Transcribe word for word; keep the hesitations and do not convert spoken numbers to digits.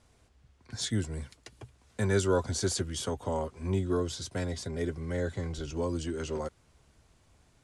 excuse me, in Israel consists of you so-called Negroes, Hispanics, and Native Americans, as well as you Israelites.